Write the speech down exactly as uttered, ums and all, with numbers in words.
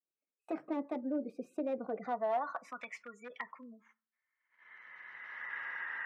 Certains tableaux de ce célèbre graveur sont exposés à Koumou.